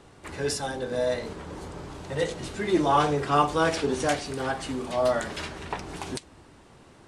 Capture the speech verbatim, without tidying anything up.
Cosine of A. And it, it's pretty long and complex, but it's actually not too hard.